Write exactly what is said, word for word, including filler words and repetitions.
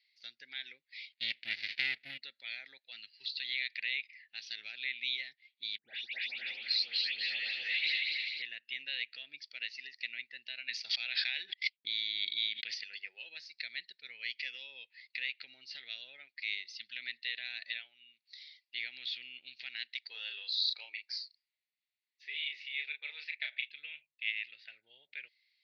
bastante malo, y pues estoy a punto de pagarlo cuando justo llega Craig a salvarle el día y platica con los vendedores de la tienda de cómics para decirles que no intentaran estafar a Hal, y, y pues se lo llevó básicamente, pero ahí quedó Craig como un salvador, aunque simplemente era, era un, digamos, un, un fanático de los cómics. Sí, sí, recuerdo ese capítulo que lo salvó, pero